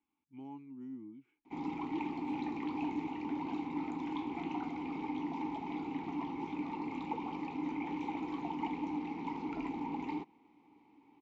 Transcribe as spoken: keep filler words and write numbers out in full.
Montrouge.